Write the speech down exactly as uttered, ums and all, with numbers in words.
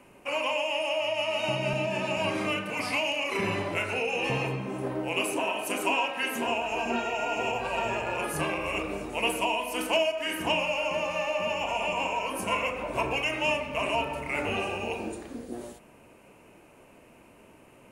Capo del mondo l'altre